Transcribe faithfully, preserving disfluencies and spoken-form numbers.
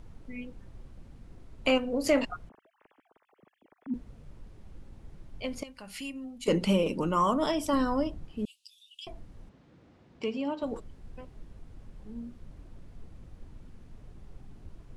Đấy. Em cũng xem em xem cả phim chuyển thể của nó nữa hay sao ấy thì thế thì hot cho bộ. Ừ.